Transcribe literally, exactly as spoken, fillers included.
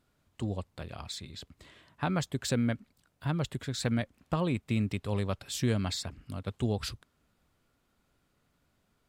tuottajaa siis. Hämmästyksemme, hämmästykseksemme talitintit olivat syömässä noita tuoksu